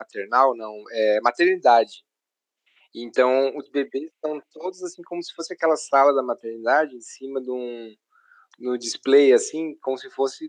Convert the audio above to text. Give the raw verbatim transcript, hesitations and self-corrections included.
maternal, não, é maternidade. Então, os bebês estão todos assim, como se fosse aquela sala da maternidade, em cima de um no display, assim, como se fosse